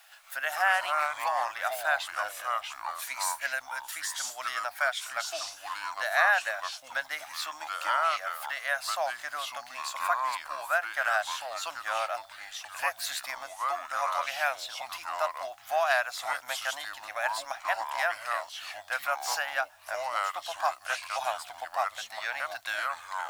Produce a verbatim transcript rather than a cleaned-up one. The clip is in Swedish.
För det här är ingen vanlig affärstvist eller tvistemål i en affärsrelation. Det är det, men det är så mycket mer. För det är saker runt omkring som faktiskt påverkar det här, som gör att rättssystemet borde ha tagit hänsyn och tittat på vad är det som är mekaniken i, vad är det som har hänt egentligen. Därför att säga, hon står på pappret och han står på pappret, det gör inte du.